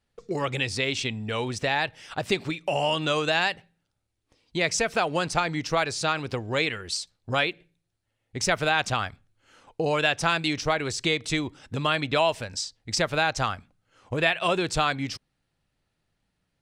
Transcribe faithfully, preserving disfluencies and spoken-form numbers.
organization knows that. I think we all know that. Yeah, except for that one time you tried to sign with the Raiders, right? Except for that time. Or that time that you tried to escape to the Miami Dolphins, except for that time. Or that other time you tried